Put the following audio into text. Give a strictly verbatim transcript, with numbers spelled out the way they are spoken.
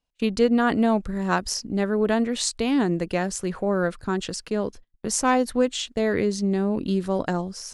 She did not know, perhaps, never would understand the ghastly horror of conscious guilt, besides which there is no evil else.